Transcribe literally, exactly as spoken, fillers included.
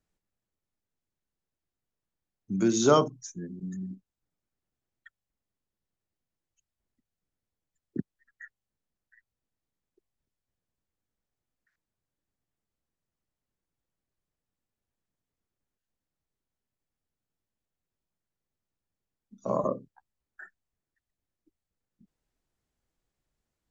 بالظبط. آه،